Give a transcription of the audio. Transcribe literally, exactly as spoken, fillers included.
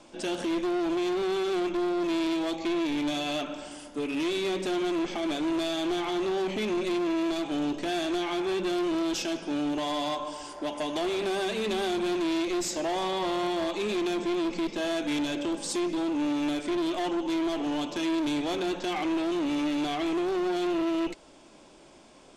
اتخذوا من دوني وكيلا ذرية من حملنا مع نوح إنه كان عبدا شكورا وقضينا إلى بني إسرائيل في الكتاب لتفسدن في الأرض مرتين ولتعلن علوا